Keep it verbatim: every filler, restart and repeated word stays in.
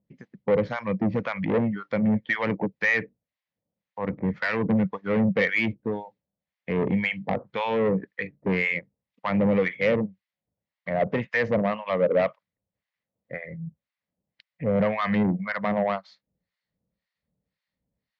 por esa noticia también. Yo también estoy igual que usted, porque fue algo que me cogió de imprevisto eh, y me impactó este, cuando me lo dijeron. Me da tristeza, hermano, la verdad. Eh, yo era un amigo, un hermano más.